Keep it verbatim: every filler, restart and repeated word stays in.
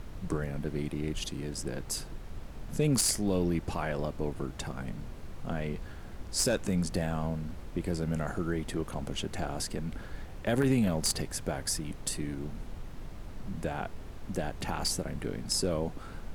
brand of A D H D is that things slowly pile up over time. I set things down because I'm in a hurry to accomplish a task, and everything else takes a backseat to that that task that I'm doing. So